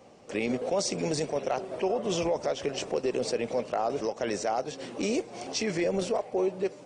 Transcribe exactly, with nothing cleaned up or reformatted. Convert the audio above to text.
crime, conseguimos encontrar todos os locais que eles poderiam ser encontrados, localizados, e tivemos o apoio de